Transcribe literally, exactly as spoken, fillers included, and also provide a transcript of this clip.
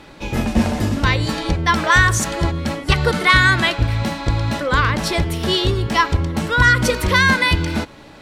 Mají tam lásku jako trámek, pláče tchýňka, pláče tchánek.